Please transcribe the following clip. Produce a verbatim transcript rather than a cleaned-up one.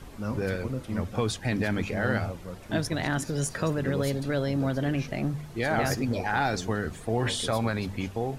the you know post-pandemic era. I was going to ask, is this COVID related really more than anything? Yeah, yeah. I think it has, where it forced so many people